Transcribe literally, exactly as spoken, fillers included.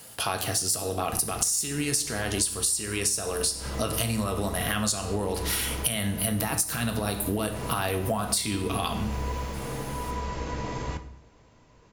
podcast is all about. It's about serious strategies for serious sellers of any level in the Amazon world. And, and that's kind of like what I want to, um,